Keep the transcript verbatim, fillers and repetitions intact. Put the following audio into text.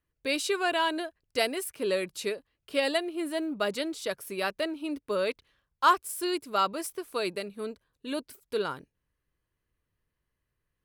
پیشورانہٕ ٹینس کھلٲڑۍ چھِ کھیلن ہٕنٛزن بجن شخصیاتن ہٕنٛدۍ پٲٹھۍ اتھ سۭتۍ وابستہٕ فٲیدن ہُنٛد لطف تُلان۔